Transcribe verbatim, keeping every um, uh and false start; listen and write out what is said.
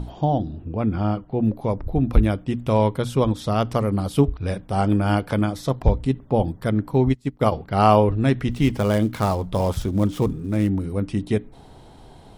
ห้องหัวหน้ากรมควบคุมพยาธิติดต่อกระทรวงสาธารณสุขและต่างนาคณะเฉพาะกิจป้องกันโควิด สิบเก้า กล่าวในพิธีแถลงข่าวต่อสื่อมวลชนในมื้อวันที่เจ็ด